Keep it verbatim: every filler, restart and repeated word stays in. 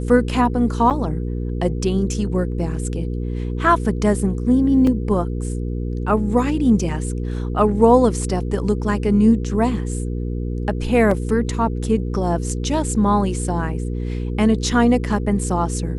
fur cap and collar, a dainty work basket, half a dozen gleaming new books, a writing desk, a roll of stuff that looked like a new dress, a pair of fur-top kid gloves just Molly's size, and a china cup and saucer.